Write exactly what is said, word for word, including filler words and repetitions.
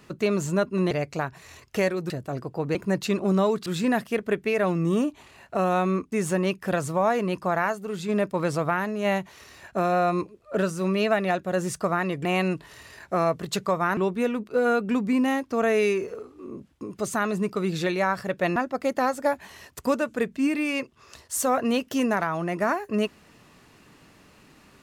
Potem znatno ne rekla, ker v družini, ali kako bi nek način v novih družinah, kjer prepirav ni, um, za nek razvoj, neko rast družine, povezovanje, um, razumevanje ali pa raziskovanje gnen, uh, pričakovanje globje uh, globine, torej posameznikovih željah, repen ali pa kaj tazga. Tako da prepiri so nekaj naravnega, nek